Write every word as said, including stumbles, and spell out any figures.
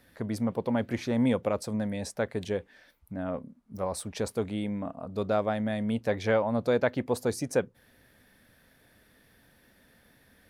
keby sme potom aj prišli aj my o pracovné miesta, keďže veľa súčiastok im dodávajme aj my, takže ono to je taký postoj síce